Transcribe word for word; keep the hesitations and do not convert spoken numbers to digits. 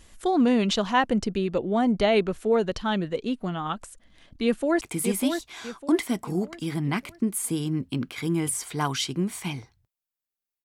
full moon shall happen to be but one day before the time of the equinox, sagte sie sich und vergrub ihre nackten Zehen in Kringels flauschigem Fell.